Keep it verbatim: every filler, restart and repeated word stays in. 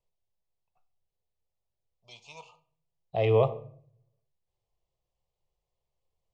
بيطير. ايوه.